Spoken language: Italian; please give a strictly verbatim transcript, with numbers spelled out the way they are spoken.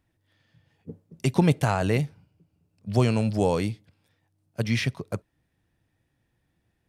E come tale, vuoi o non vuoi, agisce